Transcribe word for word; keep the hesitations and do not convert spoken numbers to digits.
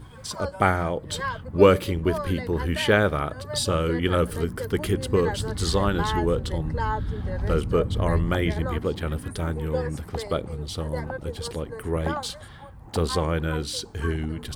about working with people who share that. So, you know, for the, the kids' books, the designers who worked on those books are amazing people like Jennifer Daniel and Nicholas Beckman and so on. They're just like great designers who just